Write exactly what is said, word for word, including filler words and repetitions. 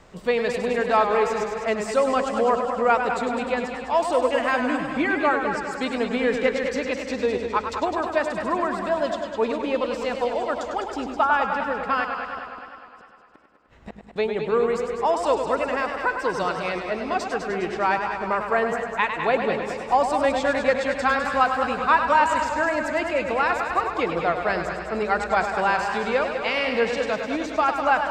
famous wiener dog races, and so much more throughout the two weekends. Also, we're going to have new beer gardens. Speaking of beers, get your tickets to the Oktoberfest Brewers Village, where you'll be able to sample over twenty-five different kinds Pennsylvania breweries. Also, we're going to have pretzels on hand and mustard for you to try from our friends at Wegmans. Also, make sure to get your time slot for the Hot Glass Experience. Make a glass pumpkin with our friends from the Arts Class Glass Studio. And there's just a few spots left